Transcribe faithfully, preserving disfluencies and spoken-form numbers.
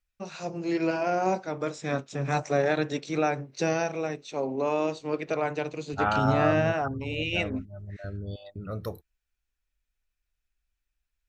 Alhamdulillah, kabar sehat-sehat lah ya, rezeki lancar lah, insya Allah. Semoga kita lancar terus rezekinya, Amin, amin, amin. amin, amin, amin. Untuk